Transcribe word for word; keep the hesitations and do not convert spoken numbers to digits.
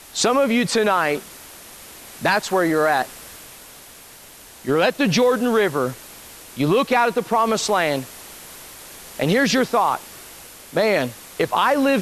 Some of you tonight, that's where you're at. You're at the Jordan River. You look out at the promised land, and here's your thought. Man, if I live